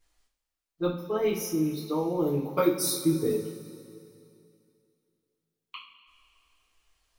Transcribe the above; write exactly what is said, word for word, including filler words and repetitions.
The play seems dull and quite stupid.